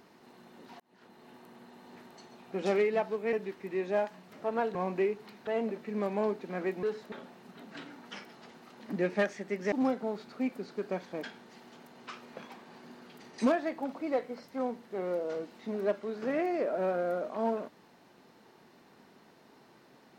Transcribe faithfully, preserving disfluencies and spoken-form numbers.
que j'avais élaboré depuis déjà pas mal demandé, même depuis le moment où tu m'avais demandé de faire cet exercice moins construit que ce que tu as fait. Moi, j'ai compris la question que tu nous as posée euh, en...